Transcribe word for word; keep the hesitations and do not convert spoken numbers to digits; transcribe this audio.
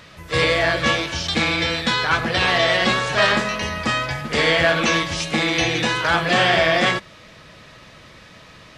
Er liegt still am längsten, er liegt still am längsten.